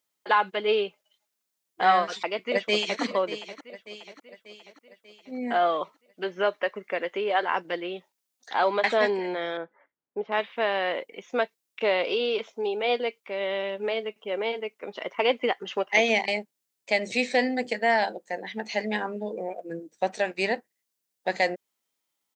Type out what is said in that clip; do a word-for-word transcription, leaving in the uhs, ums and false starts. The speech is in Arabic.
ألعب باليه. آه، آه، الحاجات دي مش كاراتيه. مضحكة خالص. أيوه. آه، بالضبط، آكل كاراتيه، ألعب باليه، أو على مثلًا فكرة مش عارفة اسمك إيه، اسمي مالك، مالك يا مالك، مش الحاجات دي لأ، مش مضحكة. أيوه، أيوه. كان في فيلم كده كان أحمد حلمي عامله من فترة كبيرة، فكان